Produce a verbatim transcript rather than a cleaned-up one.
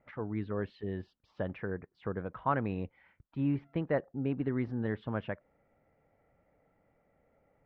natural resources centered sort of economy, do you think that maybe the reason there's so much